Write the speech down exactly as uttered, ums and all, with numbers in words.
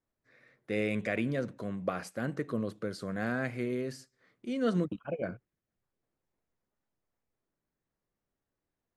Te encariñas con bastante con los personajes y no es muy larga.